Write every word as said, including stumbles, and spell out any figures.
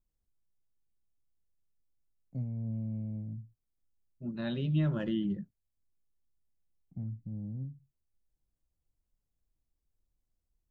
Mm, Una línea amarilla. ujú.